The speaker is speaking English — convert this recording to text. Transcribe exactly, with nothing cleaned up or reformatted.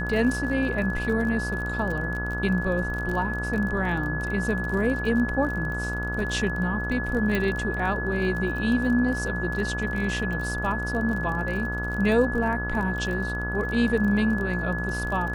Density and pureness of color in both blacks and browns is of great importance, but should not be permitted to outweigh the evenness of the distribution of spots on the body, no black patches, or even mingling of the spots